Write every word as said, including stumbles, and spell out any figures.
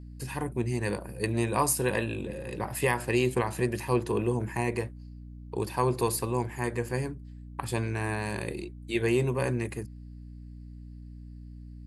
تتحرك من هنا بقى ان القصر ال- الع- فيه عفاريت، والعفاريت بتحاول تقول لهم حاجة وتحاول توصل لهم حاجة، فاهم؟ عشان آه، يبينوا بقى ان كده.